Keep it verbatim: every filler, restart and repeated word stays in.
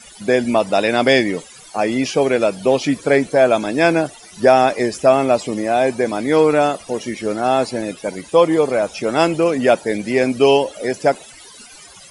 del Magdalena Medio. Ahí sobre las dos y treinta de la mañana ya estaban las unidades de maniobra posicionadas en el territorio, reaccionando y atendiendo este